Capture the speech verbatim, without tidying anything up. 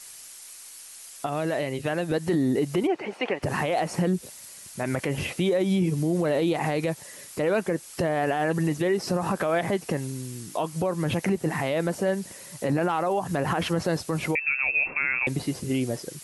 اه لا يعني فعلا بجد ال- الدنيا تحس كانت الحياة اسهل. ما ما كانش فيه اي هموم ولا اي حاجة. تقريبا كانت انا بالنسبة لي الصراحة كواحد كان اكبر مشاكلي في الحياة مثلا اللي انا اروح ملحقش مثلا سبونج بوب ام بي سي ثلاثة مثلا.